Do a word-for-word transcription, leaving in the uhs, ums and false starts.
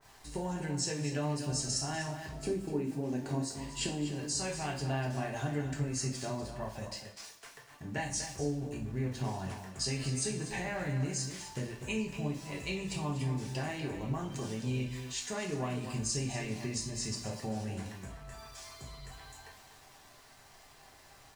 four hundred seventy dollars was the sale, three hundred forty-four dollars the cost, showing you that so far today I've made one hundred twenty-six dollars profit. And that's all in real time. So you can see the power in this, that at any point, at any time during the day or the month or the year, straight away you can see how your business is performing.